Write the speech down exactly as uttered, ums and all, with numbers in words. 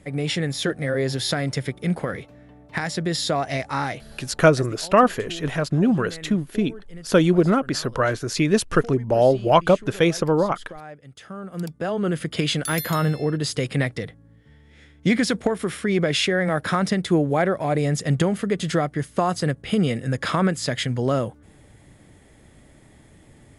stagnation in certain areas of scientific inquiry. Hassabis saw A I. Because in the starfish, it has numerous tube feet, so you would not be surprised to see this prickly ball walk up the face of a rock. And turn on the bell notification icon in order to stay connected. You can support for free by sharing our content to a wider audience, and don't forget to drop your thoughts and opinion in the comments section below.